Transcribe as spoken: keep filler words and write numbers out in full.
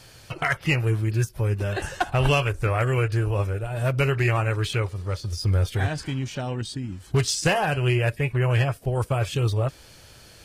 I can't believe we just played that. I love it, though. I really do love it. I, I better be on every show for the rest of the semester. Ask and you shall receive. Which, sadly, I think we only have four or five shows left.